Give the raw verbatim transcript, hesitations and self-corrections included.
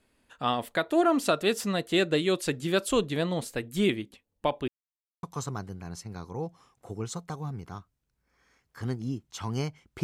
в котором, соответственно, тебе дается девятьсот девяносто девять попыток. 섞어서 만든다는 생각으로 곡을 썼다고 합니다. 그는 이 정의